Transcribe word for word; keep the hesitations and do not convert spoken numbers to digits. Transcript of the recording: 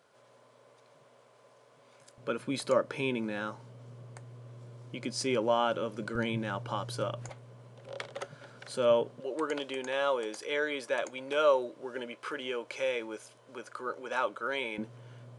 But if we start painting now, you can see a lot of the grain now pops up. So what we're going to do now is areas that we know we're going to be pretty okay with, with gr without grain,